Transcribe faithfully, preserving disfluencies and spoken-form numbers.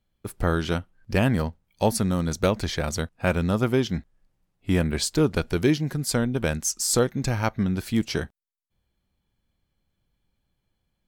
of Persia. Daniel, also known as Belteshazzar, had another vision. He understood that the vision concerned events certain to happen in the future.